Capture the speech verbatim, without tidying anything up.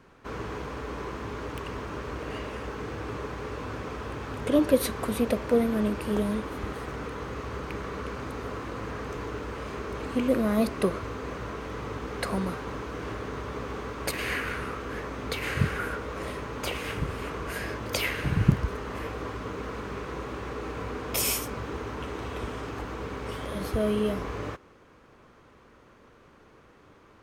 Creo que esas cositas pueden aniquilar. Aniquilen a esto. Toma. Ya sabía.